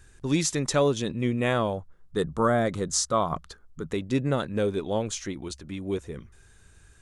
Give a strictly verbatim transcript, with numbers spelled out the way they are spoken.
The least intelligent knew now that Bragg had stopped, but they did not know that Longstreet was to be with him.